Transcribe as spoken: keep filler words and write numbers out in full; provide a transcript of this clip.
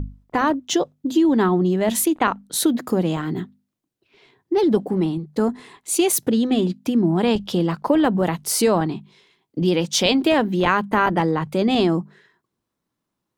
taggio di una università sudcoreana. Nel documento si esprime il timore che la collaborazione, di recente avviata dall'Ateneo,